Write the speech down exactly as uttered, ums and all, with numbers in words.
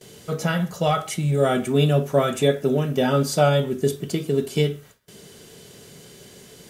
Time clock to your Arduino project. The one downside with this particular kit